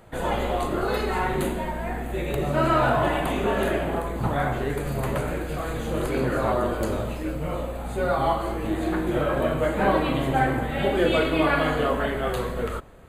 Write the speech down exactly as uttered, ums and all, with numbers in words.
Sir, I'll, hopefully if I come up, I'll find out right now real quick.